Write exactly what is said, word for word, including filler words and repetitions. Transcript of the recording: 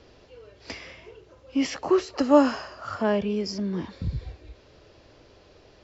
искусство харизмы